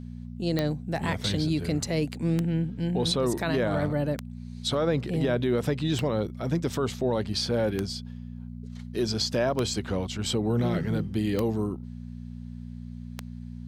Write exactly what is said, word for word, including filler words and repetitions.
you know, the yeah, action you can take. Mm-hmm, mm-hmm. Well, so, That's kind of yeah. how I read it. So I think, yeah. yeah, I do. I think you just want to, I think the first four, like you said, is is establish the culture. So we're not mm-hmm. going to be over